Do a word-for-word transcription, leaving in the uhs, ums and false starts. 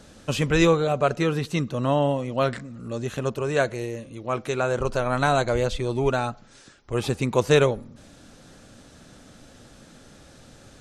No, siempre digo que cada partido es distinto, ¿no? Igual lo dije el otro día, que igual que la derrota de Granada, que había sido dura por ese cinco cero,